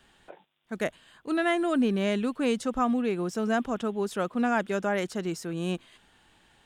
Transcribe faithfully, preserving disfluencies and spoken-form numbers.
ဟုတ်ကဲ့ဦးနန်းနိုင်တို့အနေနဲ့လူခွေချိုးဖောက်မှုတွေကိုစုံစမ်းဖော်ထုတ်ဖို့ဆိုတော့ခုနကပြောသွားတဲ့အချက်တွေဆိုရင်